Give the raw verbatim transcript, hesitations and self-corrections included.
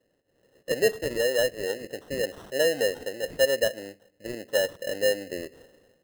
In this video, right here, you can see in slow motion, let's set it up and zoom test, and then the